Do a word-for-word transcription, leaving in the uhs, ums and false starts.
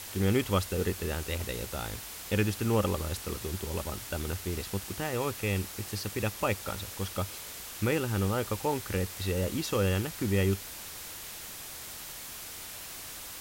Ja nyt vasta yritetään tehdä jotain. Erityisesti nuorella naistella tuntuu olevan tämmönen fiilis, mutta kun tää ei oikein itse asiassa pidä paikkaansa, koska meillähän on aika konkreettisia ja isoja ja näkyviä juttuja.